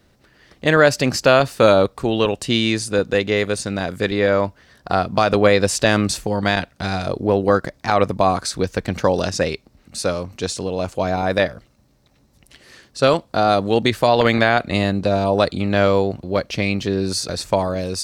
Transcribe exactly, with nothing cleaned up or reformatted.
Interesting stuff, uh, cool little tease that they gave us in that video. Uh, by the way, the stems format uh, will work out of the box with the Control S eight. So just a little F Y I there. So uh, we'll be following that, and uh, I'll let you know what changes as far as